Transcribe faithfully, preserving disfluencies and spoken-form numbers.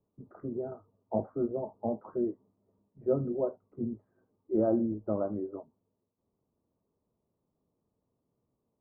il pria en faisant entrer John Watkins et Alice dans la maison.